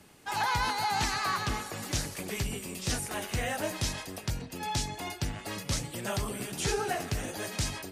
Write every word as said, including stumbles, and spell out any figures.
Just like heaven, when you know you're truly living.